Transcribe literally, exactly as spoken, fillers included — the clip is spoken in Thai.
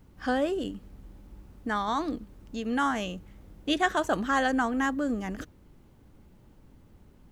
เฮ้ยน้องยิ้มหน่อยนี่ถ้าเขาสัมภาษณ์แล้วน้องหน้าบึ้งงั้น